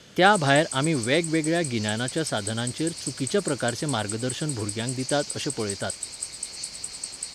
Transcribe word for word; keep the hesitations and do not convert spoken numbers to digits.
त्या भायर आमी वेगवेगळ्या गिन्यानाच्या साधनांचेर चुकीच्या प्रकारचें मार्गदर्शन भुरग्यांक दितात अशें पळयतात.